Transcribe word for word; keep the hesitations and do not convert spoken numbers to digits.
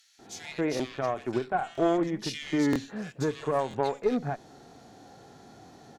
and charge you with that, or you could choose the twelve volt impact